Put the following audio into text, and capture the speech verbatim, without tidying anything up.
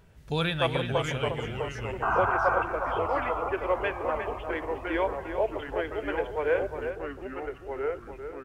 Μπορεί να γίνει ότι θα προσπαθήσω όλοι οι συγκεντρωμένοι να μπουν στο Υπουργείο, όπως προηγούμενες φορές.